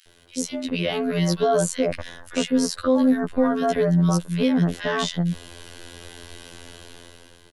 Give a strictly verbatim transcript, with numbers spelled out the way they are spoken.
She seemed to be angry as well as sick, for she was scolding her poor mother in the most vehement fashion.